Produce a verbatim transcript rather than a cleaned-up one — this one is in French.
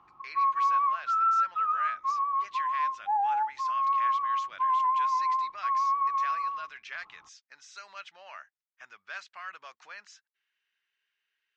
eighty percent less than similar brands. Get your hands on buttery soft cashmere sweaters from just sixty bucks, Italian leather jackets, and so much more. And the best part about Quince?